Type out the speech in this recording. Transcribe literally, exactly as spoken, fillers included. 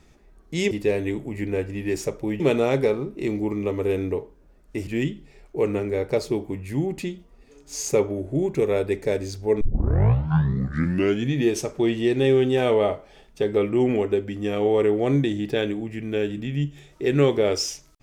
hitande ujunaji ɗiɗi e sappo managal e gurdam rendo e joyi o nanga kaso ko juuti sabu hutorade kalis bon ujunnaji ɗiɗi e sappo e jeenayi o ñaawa caggal ɗum o ɗaɓɓi ñaawore wonde hitande ujunnaji ɗiɗi e nogas